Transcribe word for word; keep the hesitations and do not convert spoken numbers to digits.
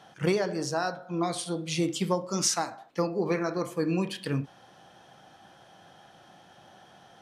realizado, com o nosso objetivo alcançado. Então o governador foi muito tranquilo.